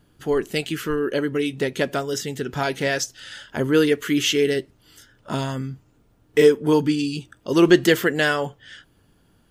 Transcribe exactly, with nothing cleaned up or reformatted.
Thank you for everybody that kept on listening to the podcast. I really appreciate it. Um, it will be a little bit different now.